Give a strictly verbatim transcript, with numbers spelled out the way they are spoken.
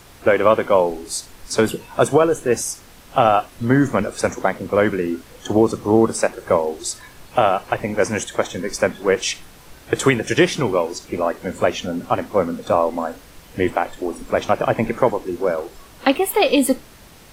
a load of other goals. So as, as well as this uh, movement of central banking globally towards a broader set of goals, uh, I think there's an interesting question of the extent to which, between the traditional goals, if you like, of inflation and unemployment, the dial might move back towards inflation. I, th- I think it probably will. I guess there is a